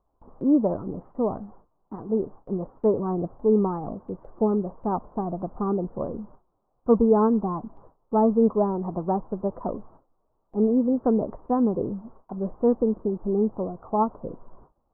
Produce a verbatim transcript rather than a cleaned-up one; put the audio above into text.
either on the shore, at least in the straight line of three miles which formed the south side of the promontory, for beyond that, rising ground had the rest of the coast, and even from the extremity of the Serpentine Peninsula claw cape,